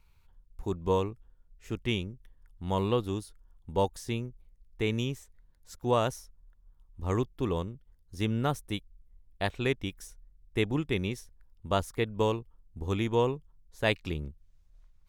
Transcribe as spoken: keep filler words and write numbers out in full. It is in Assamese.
Football, shooting, মল্লযুঁজ, boxing, tennis, squash, ভাৰোত্তোলন, gymnastic, athletics, table tennis, basketball, volleyball, cycling.